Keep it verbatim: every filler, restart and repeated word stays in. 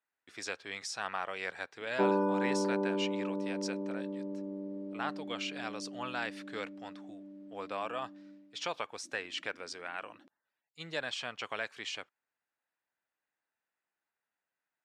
fizetőink számára érhető el a részletes írott jegyzettel együtt. Látogass el az onlifekör pont hu oldalra, és csatlakozz te is kedvező áron. Ingyenesen csak a legfrissebb